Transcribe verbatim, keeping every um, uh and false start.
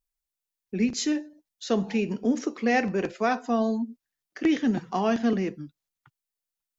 Lytse, somtiden ûnferklearbere foarfallen, krigen in eigen libben.